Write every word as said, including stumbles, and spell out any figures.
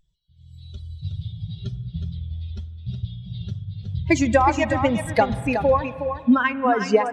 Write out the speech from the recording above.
Has your dog ever been skunked before? Mine was, yes.